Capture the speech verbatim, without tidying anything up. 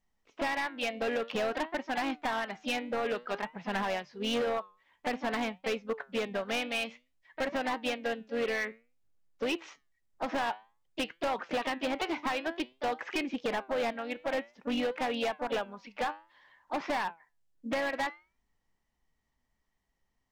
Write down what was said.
Instagram viendo lo que otras personas estaban haciendo, lo que otras personas habían subido, personas en Facebook viendo memes, personas viendo en Twitter tweets, o sea, TikToks, la cantidad de gente que estaba viendo TikToks que ni siquiera podían oír por el ruido que había por la música, o sea, de verdad